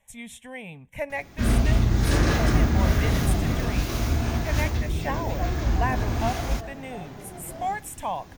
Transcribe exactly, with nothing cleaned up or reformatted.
you stream. Connect the snooze. ten more minutes to dream. Connect the shower. Lather up with the news. Sports talk.